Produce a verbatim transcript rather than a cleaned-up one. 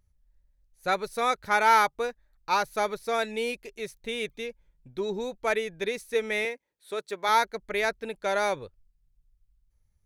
सबसँ खराप आ सबसँ नीक स्थिति दुहु परिदृश्यमे सोचबाक प्रयत्न करब।